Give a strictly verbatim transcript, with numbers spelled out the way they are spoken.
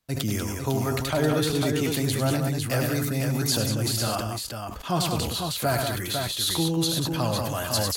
Like you, who work tirelessly to keep things running, everything would suddenly stop. Hospitals, factories, schools, and power plants,